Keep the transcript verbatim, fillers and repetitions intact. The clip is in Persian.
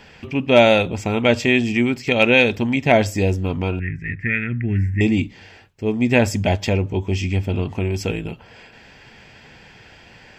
بود و مثلا بچه اینجوری بود که آره تو میترسی از من من تو یعنی بزدلی، تو میترسی بچه رو بکشی که فلان کنی مثلا اینا.